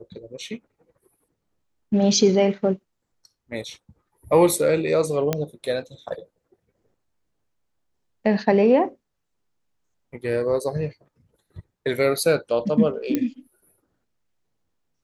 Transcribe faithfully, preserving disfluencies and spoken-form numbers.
كده ماشي. ماشي زي الفل. ماشي. أول سؤال، إيه أصغر وحدة في الكائنات الحية؟ الخلية. إجابة صحيحة. الفيروسات تعتبر إيه؟